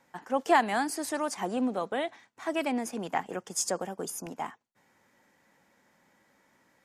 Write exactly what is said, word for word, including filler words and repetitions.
그렇게 하면 스스로 자기 무덤을 파게 되는 셈이다. 이렇게 지적을 하고 있습니다.